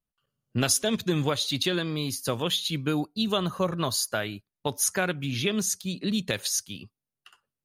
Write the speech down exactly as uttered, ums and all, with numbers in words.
"Następnym właścicielem miejscowości był Iwan Hornostaj, podskarbi ziemski litewski."